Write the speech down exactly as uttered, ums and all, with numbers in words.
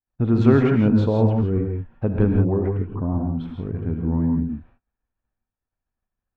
The desertion at Salisbury had been the worst of crimes, for it had ruined